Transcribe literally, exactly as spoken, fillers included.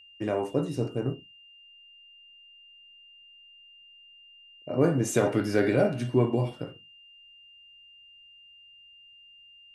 Il a refroidi ça après, non? Ah ouais, mais c'est un peu désagréable du coup à boire, frère.